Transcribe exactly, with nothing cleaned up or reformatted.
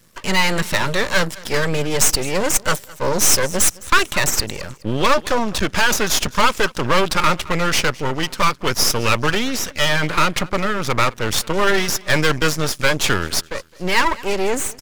And I am the founder of Gear Media Studios, a full-service podcast studio. Welcome to Passage to Profit, the road to entrepreneurship, where we talk with celebrities and entrepreneurs about their stories and their business ventures. Now it is